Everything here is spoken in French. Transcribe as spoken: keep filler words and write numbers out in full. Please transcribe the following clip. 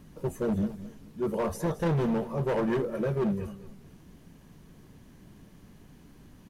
approfondie devra certainement avoir lieu à l'avenir.